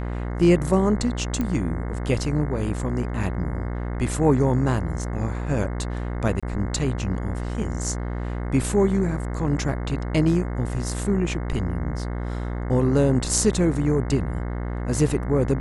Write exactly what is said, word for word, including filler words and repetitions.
The advantage to you of getting away from the Admiral before your manners are hurt by the contagion of his, before you have contracted any of his foolish opinions, or learn to sit over your dinner as if it were the